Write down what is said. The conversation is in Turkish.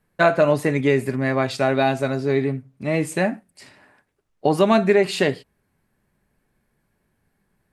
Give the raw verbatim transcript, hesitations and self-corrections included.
Zaten o seni gezdirmeye başlar, ben sana söyleyeyim. Neyse. O zaman direkt şey.